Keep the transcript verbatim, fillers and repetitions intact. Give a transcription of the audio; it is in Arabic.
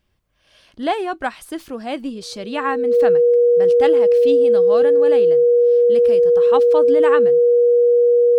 لا يبرح سفر هذه الشريعة من فمك، بل تلهك فيه نهارا وليلا لكي تتحفظ للعمل.